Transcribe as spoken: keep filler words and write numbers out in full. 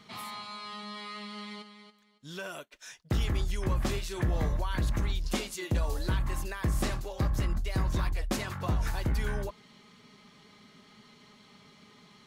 Look, giving you a visual, widescreen digital. Life is not simple, ups and downs like a tempo. I do